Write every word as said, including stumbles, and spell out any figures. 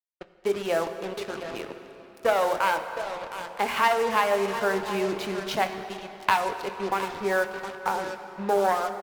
video interview. So um, I highly, highly encourage you to check these out if you want to hear um, more